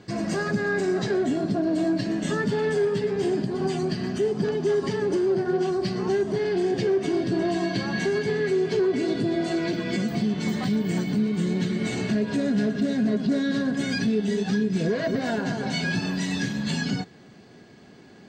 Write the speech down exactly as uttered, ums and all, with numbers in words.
Haja, haja, gini gini, oba.